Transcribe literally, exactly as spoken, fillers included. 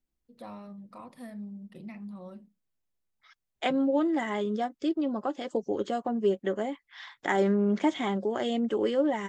cho có thêm kỹ năng thôi. Em muốn là giao tiếp nhưng mà có thể phục vụ cho công việc được ấy. Tại khách hàng của em chủ yếu là